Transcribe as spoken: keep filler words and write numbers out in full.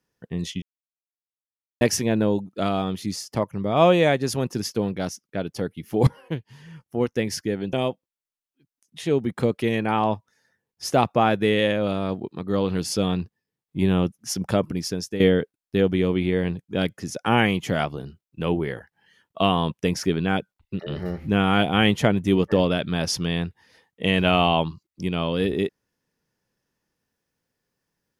And she, next thing I know, um, she's talking about, oh yeah, I just went to the store and got got a turkey for for Thanksgiving. No, she'll be cooking. I'll stop by there uh, with my girl and her son. You know, some company since they're they'll be over here, and like, cause I ain't traveling nowhere. Um, Thanksgiving, not mm-hmm. no, I, I ain't trying to deal with all that mess, man. And um, you know, it. it